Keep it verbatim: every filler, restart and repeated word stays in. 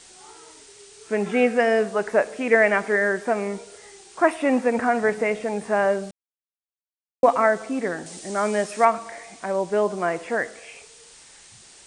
When Jesus looks at Peter and after some questions and conversation says, "You are Peter, and on this rock I will build my church."